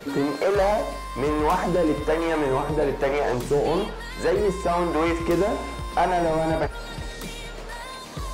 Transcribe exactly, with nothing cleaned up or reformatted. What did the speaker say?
تنقلها من واحدة للتانية من واحدة للتانية and so on زي الساوند ويف كده. انا لو انا